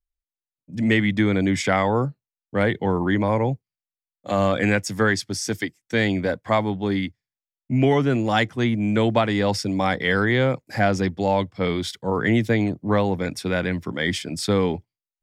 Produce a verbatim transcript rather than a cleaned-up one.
maybe doing a new shower, right? Or a remodel. Uh, and that's a very specific thing that probably more than likely nobody else in my area has a blog post or anything relevant to that information. So